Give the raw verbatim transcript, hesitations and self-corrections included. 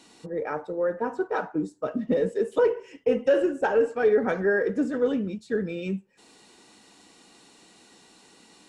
hungry afterward. That's what that boost button is. It's like, it doesn't satisfy your hunger. It doesn't really meet your needs.